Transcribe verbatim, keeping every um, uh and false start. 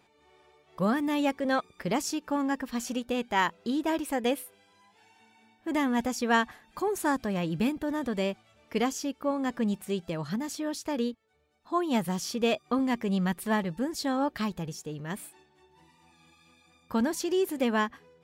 ご案内役のクラシック音楽ファシリテーター飯田理沙です。普段私はコンサートやイベントなどでクラシック音楽についてお話をしたり、本や雑誌で音楽にまつわる文章を書いたりしています。このシリーズでは